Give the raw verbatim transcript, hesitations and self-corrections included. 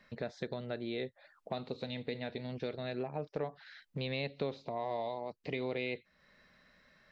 a seconda di quanto sono impegnato in un giorno o nell'altro, mi metto, sto tre ore